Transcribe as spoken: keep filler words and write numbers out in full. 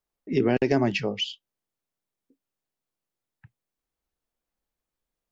i Berga Majors.